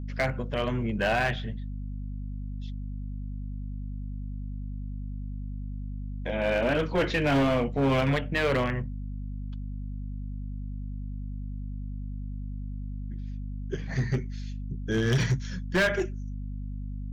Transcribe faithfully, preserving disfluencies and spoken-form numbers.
ficar controlando a umidade. É, eu não curti não, pô, é muito neurônio. É, pior que